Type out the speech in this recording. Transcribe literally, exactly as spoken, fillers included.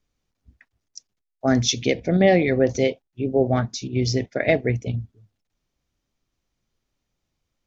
Once you get familiar with it, you will want to use it for everything.